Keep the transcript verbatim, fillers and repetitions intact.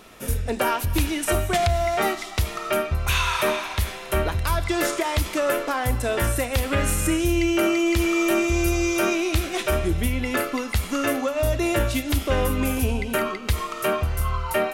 And I feel so fresh, like I've just drank a pint of Sarah C. You really put the word in tune for me.